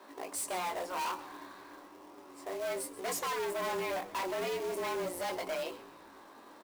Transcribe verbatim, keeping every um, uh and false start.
like scared as well. So here's, this one is the one who, I believe his name is Zebedee.